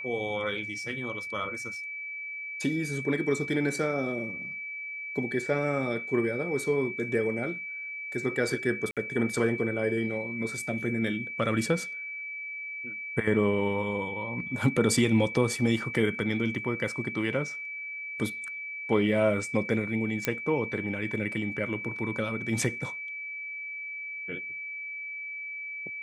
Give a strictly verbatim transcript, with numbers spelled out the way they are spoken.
por el diseño de los parabrisas. Sí, se supone que por eso tienen esa, como que esa curveada o eso de diagonal, que es lo que Sí. hace que pues prácticamente se vayan con el aire y no, no se estampen en el parabrisas. Mm. Pero, pero sí, en moto sí me dijo que dependiendo del tipo de casco que tuvieras, pues podías no tener ningún insecto o terminar y tener que limpiarlo por puro cadáver de insecto. Ok.